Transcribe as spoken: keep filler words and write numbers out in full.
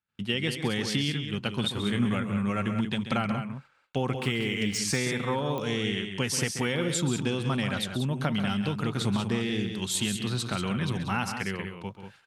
Llegues, puedes ir, yo te aconsejo ir en un, en un horario muy temprano, porque el cerro eh, pues se puede subir de dos maneras. Uno, caminando, creo que son más de doscientos escalones o más, creo.